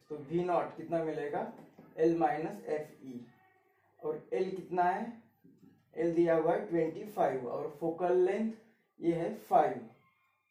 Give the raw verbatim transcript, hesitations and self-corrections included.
तो we not कितना मिलेगा, एल माइनस एफ ई। और एल कितना है, एल दिया हुआ है ट्वेंटी फाइव और फोकल लेंथ ये है फाइव,